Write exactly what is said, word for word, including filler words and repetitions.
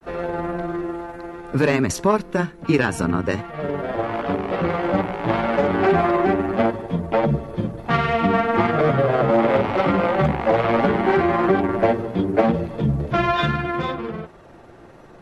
Vreme sporta i razonode.